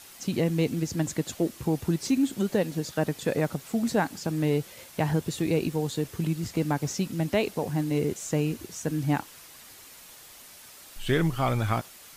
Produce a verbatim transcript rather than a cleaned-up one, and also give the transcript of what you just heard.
ti af mænd, hvis man skal tro på Politikens uddannelsesredaktør Jakob Fuglsang, som øh, jeg havde besøg af i vores politiske magasin Mandat, hvor han øh, sagde sådan her. Socialdemokraterne har